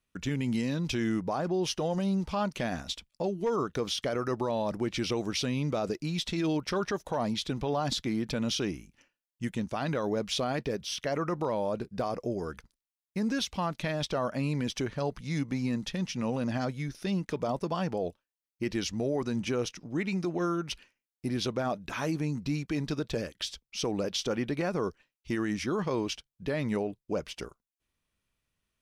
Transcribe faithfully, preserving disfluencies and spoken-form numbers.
for tuning in to Bible Storming Podcast, a work of Scattered Abroad which is overseen by the East Hill Church of Christ in Pulaski, Tennessee. You can find our website at scattered abroad dot org. In this podcast, our aim is to help you be intentional in how you think about the Bible. It is more than just reading the words. It is about diving deep into the text. So let's study together. Here is your host, Daniel Webster.